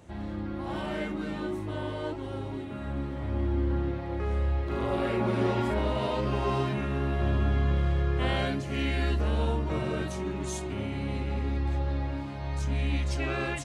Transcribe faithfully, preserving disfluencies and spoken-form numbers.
I will follow you. I will follow you and hear the words you speak. Teacher,